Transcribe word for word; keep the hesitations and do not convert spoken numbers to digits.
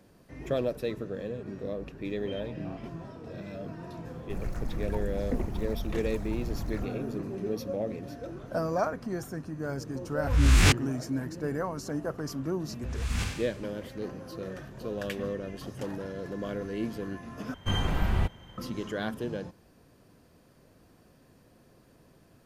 Try not to take it for granted and go out and compete every night. And, um, you know, put together uh, put together some good A Bs and some good games and win some ball games. And a lot of kids think you guys get drafted in the big leagues the next day. They always say you got to pay some dues to get there. Yeah, no, absolutely. It's a, it's a long road, obviously, from the, the minor leagues. And once you get drafted, I